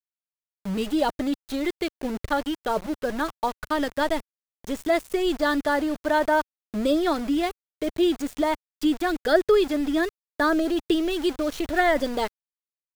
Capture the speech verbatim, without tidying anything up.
मिगी अपनी चिड़ ते कुंठा गी काबू करना औखा लग्गा दा ऐ जिसलै स्हेई जानकारी उप्परा दा नेईं औंदी ऐ ते फ्ही जिसलै चीजां गलत होई जंदियां न तां मेरी टीमें गी दोशी ठर्हाया जंदा ऐ।